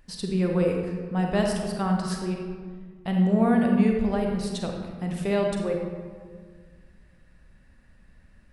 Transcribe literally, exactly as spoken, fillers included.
To be awake, my best was gone to sleep, and morn a new politeness took, and failed to wake